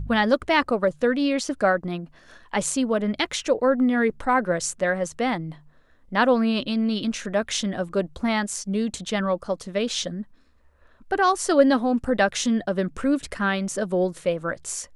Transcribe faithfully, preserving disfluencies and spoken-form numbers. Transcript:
When I look back over thirty years of gardening, I see what an extraordinary progress there has been, not only in the introduction of good plants new to general cultivation, but also in the home production of improved kinds of old favorites.